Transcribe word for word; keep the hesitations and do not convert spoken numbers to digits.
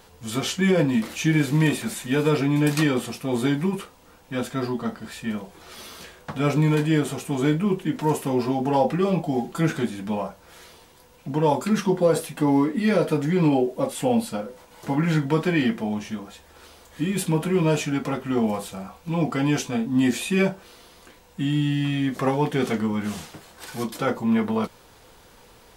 Взошли они через месяц. Я даже не надеялся, что зайдут. Я скажу, как их сеял. Даже не надеялся, что зайдут. И просто уже убрал пленку. Крышка здесь была. Убрал крышку пластиковую и отодвинул от солнца. Поближе к батарее получилось. И смотрю, начали проклевываться. Ну, конечно, не все. И про вот это говорю. Вот так у меня была.